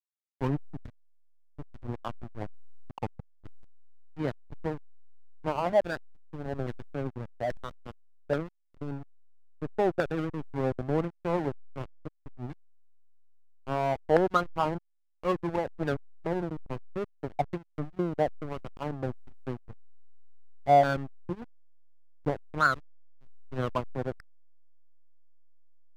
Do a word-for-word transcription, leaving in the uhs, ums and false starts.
Yeah. So, no, I haven't actually seen any of the shows on that. So, um, the shows that they released were The Morning Show, which was uh, uh, All Mankind. Those are what, you know, mainly for kids, but I think for me, that's the one that I'm most interested in. Um, got Slam, you know, my favorite